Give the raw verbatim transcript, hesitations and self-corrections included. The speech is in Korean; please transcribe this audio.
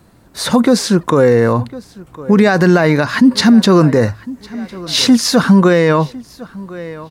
속였을 거예요. 우리 아들 나이가 한참 적은데 실수한 거예요.